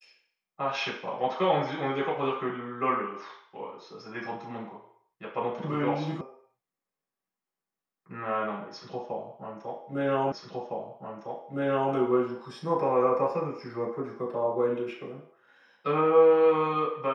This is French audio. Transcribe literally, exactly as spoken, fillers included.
Ah, je sais pas. Bon, en tout cas, on dit on est d'accord pour dire que LOL, heu, ouais, ça ça détrône tout le monde, quoi. Il y a pas non plus de Bah, ils l'ont dit concurrence. quoi. Ah non, mais ils sont trop forts, hein, en même temps. Mais non, Ils sont trop forts, hein, en même temps. mais non, mais ouais, du coup, sinon à part, à part ça, toi tu joues à quoi du coup à part Wild, je sais pas quoi? Heu, bah,